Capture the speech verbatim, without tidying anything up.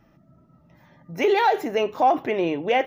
Deloitte is a company where